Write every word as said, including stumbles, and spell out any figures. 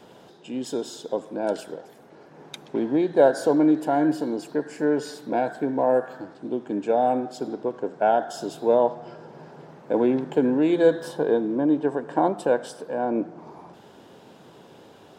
Jesus of Nazareth. We read that so many times in the scriptures, Matthew, Mark, Luke, and John. It's in the book of Acts as well. And we can read it in many different contexts, and